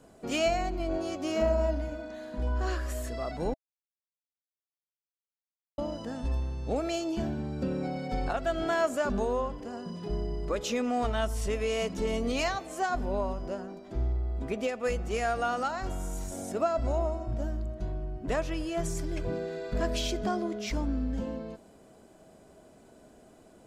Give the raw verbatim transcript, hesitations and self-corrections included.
День недели, ах, свобода у меня одна забота. Почему на свете нет завода, где бы делалась свобода? Даже если, как считал ученый,